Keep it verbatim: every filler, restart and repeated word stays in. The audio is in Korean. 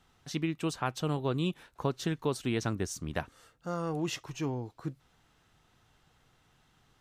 사십일조 사천억 원이 거칠 것으로 예상됐습니다. 아, 오십구조. 그